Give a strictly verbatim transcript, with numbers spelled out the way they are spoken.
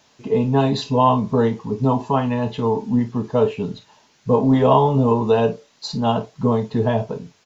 A nice long break with no financial repercussions, but we all know that's not going to happen.